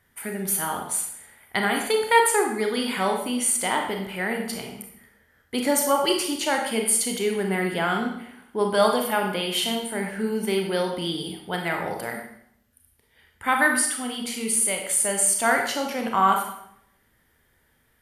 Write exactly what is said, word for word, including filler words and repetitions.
for themselves. And I think that's a really healthy step in parenting, because what we teach our kids to do when they're young will build a foundation for who they will be when they're older. Proverbs twenty-two six says, "Start children off